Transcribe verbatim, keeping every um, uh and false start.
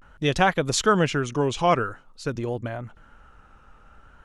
"The attack of the skirmishers grows hotter," said the old man.